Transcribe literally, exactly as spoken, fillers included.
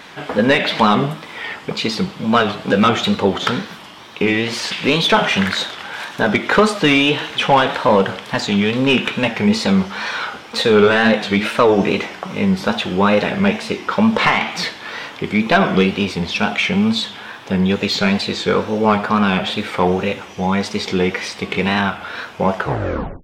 The next one, which is the most important, is the instructions. Now, because the tripod has a unique mechanism to allow it to be folded in such a way that makes it compact, if you don't read these instructions, then you'll be saying to yourself, well, why can't I actually fold it? Why is this leg sticking out? Why can't I?